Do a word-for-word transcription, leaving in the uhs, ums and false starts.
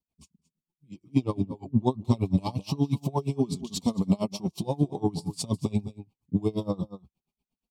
you know, work kind of naturally for you? Was it just kind of a natural flow, or was it something where